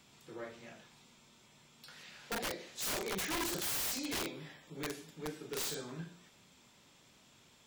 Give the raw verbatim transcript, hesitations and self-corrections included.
the right hand. Okay, so in terms of seating with, with the bassoon,